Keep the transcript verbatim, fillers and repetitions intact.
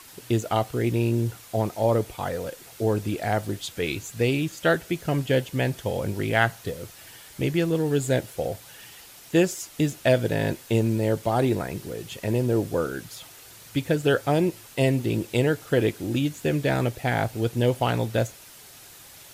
is operating on autopilot or the average space, they start to become judgmental and reactive, maybe a little resentful. This is evident in their body language and in their words, because their unending inner critic leads them down a path with no final destination.